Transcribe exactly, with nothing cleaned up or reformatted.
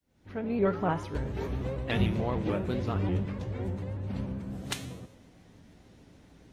From your classroom. Any more weapons on you?